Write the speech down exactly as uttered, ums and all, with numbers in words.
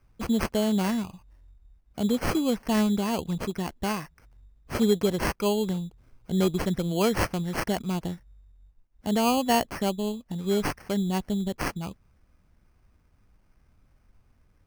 business there now, and if she were found out when she got back, she would get a scolding and maybe something worse from her stepmother, and all that trouble and risk for nothing but smoke.